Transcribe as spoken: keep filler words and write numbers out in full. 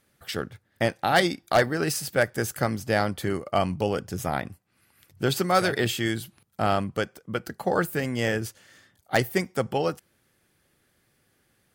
structured. And I, I really suspect this comes down to um, bullet design. There's some other okay. issues, um, but but the core thing is, I think the bullet